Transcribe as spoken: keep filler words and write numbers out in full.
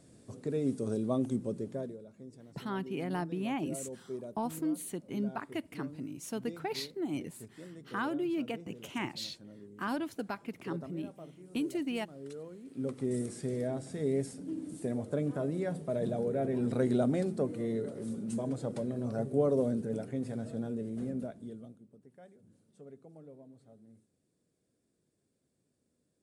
Party L A B As often sit in bucket companies. So the question is, how do you get the cash out of the bucket company into the... Lo que se hace es, tenemos treinta días para elaborar el reglamento que vamos a ponernos de acuerdo entre la Agencia Nacional de Vivienda y el Banco Hipotecario sobre cómo lo vamos a administrar.